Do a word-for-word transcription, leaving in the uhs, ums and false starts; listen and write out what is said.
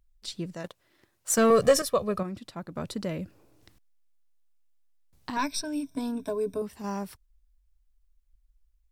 achieve that. So this is what we're going to talk about today. I actually think that we both have